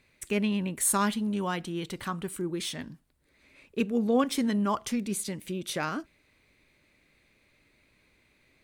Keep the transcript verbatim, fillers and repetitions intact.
getting an exciting new idea to come to fruition. It will launch in the not too distant future.